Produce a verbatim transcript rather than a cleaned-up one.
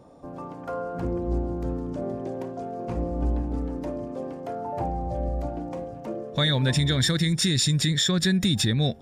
欢迎我们的听众收听《戒心经说真谛》节目，